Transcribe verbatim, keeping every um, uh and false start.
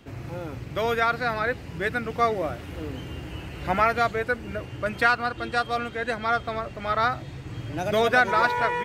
दो हजार से हमारे वेतन रुका हुआ है। हमारा जो वेतन पंचायत हमारे पंचायत वालों ने कह दिया हमारा तुम्हारा दो हजार लास्ट तक